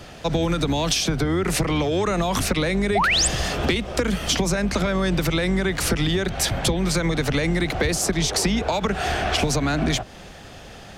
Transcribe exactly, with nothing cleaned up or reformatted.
Bohnen den Match durch, verloren nach Verlängerung. Bitter schlussendlich, wenn man in der Verlängerung verliert, besonders wenn man in der Verlängerung besser war. Aber schlussendlich